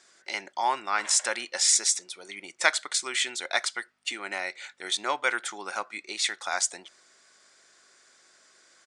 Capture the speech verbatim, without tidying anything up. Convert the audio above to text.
and online study assistance. Whether you need textbook solutions or expert Q and A, there is no better tool to help you ace your class than